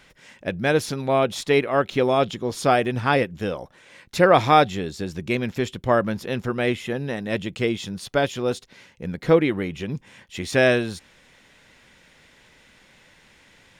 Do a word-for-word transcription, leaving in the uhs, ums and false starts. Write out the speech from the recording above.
at Medicine Lodge State Archaeological Site in Hyattville. Tara Hodges is the Game and Fish Department's Information and Education Specialist in the Cody region. She says,